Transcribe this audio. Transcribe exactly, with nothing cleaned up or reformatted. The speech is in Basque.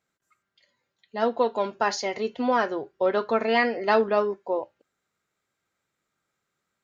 Lauko konpas erritmoa du, orokorrean lau-lauko.